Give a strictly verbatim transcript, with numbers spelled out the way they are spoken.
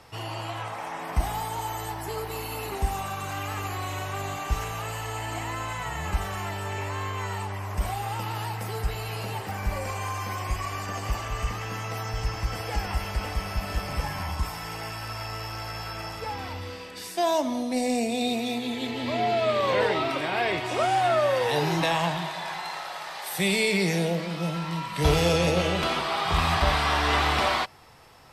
For me. Very nice. And I feel good.